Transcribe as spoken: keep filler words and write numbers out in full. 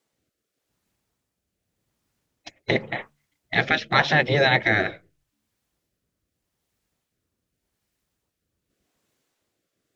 É, é, faz parte da vida, né, cara?